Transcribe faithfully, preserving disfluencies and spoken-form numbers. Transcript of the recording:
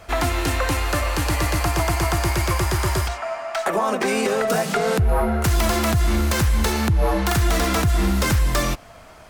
I wanna be a blackbird.